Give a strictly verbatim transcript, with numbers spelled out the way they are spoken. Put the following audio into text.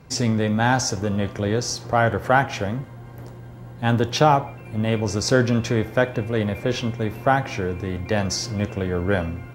increasing the mass of the nucleus prior to fracturing, and the chop enables the surgeon to effectively and efficiently fracture the dense nuclear rim.